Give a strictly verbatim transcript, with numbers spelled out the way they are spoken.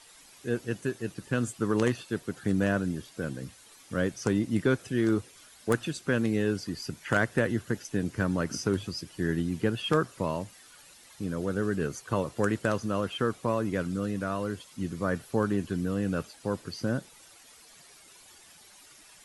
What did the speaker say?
it, it, it depends the relationship between that and your spending, right? So you, you go through what your spending is, you subtract out your fixed income like Social Security, you get a shortfall, you know, whatever it is, call it forty thousand dollars shortfall, you got a million dollars, you divide forty into a million, that's four percent.